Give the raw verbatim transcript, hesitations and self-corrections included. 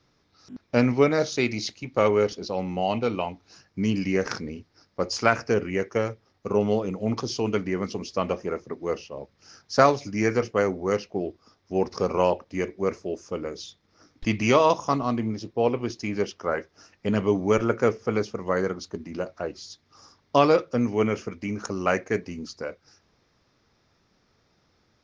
Inwoners sê die skiphouers is al maande lank nie leeg nie, wat slegte reuke, rommel en ongesonde lewensomstandighede veroorsaak. Selfs leerders by 'n hoërskool word geraak deur oorvol vullis. Die D A gaan aan die munisipale bestuurders skryf en 'n behoorlike vullisverwyderingsskedule eis. Alle inwoners verdien gelyke dienste